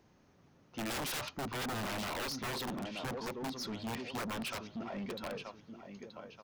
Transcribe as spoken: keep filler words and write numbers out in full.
Die Mannschaften wurden in einer Auslosung in vier Gruppen zu je vier Mannschaften eingeteilt.